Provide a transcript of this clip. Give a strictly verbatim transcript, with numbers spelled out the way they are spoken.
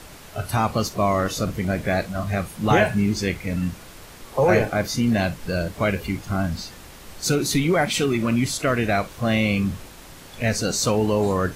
a tapas bar or something like that, and they'll have live yeah. music, and oh, I, yeah. I've seen that uh, quite a few times. So, so you actually, when you started out playing as a solo or